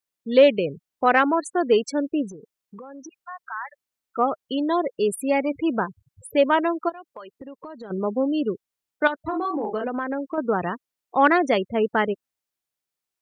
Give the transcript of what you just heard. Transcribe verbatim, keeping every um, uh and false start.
Leyden ପରାମର୍ଶ ଦେଇଛନ୍ତି ଯେ ଗଞ୍ଜିଫା କାର୍ଡଙ୍କ ଇନର ଏସିଆରେ ଥିବା ସେମାନଙ୍କର ପୈତୃକ ଜନ୍ମଭୂମିରୁ ପ୍ରଥମ ମୋଗଲମାନଙ୍କ ଦ୍ୱାରା ଅଣାଯାଇଥାଇପାରେ।